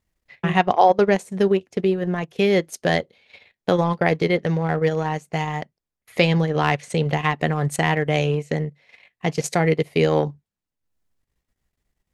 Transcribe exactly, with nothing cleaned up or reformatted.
I have all the rest of the week to be with my kids, but the longer I did it, the more I realized that family life seemed to happen on Saturdays, and I just started to feel